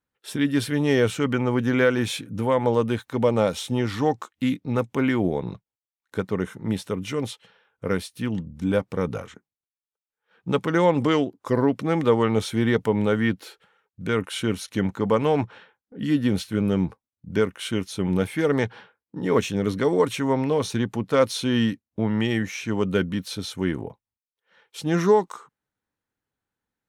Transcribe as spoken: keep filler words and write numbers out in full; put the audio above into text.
Среди свиней особенно выделялись два молодых кабана — Снежок и Наполеон, которых мистер Джонс растил для продажи. Наполеон был крупным, довольно свирепым на вид беркширским кабаном, единственным беркширцем на ферме, не очень разговорчивым, но с репутацией умеющего добиться своего. Снежок